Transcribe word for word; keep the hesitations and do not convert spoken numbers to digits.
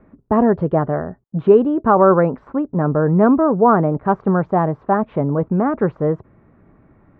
better together. J D Power ranks Sleep Number number one in customer satisfaction with mattresses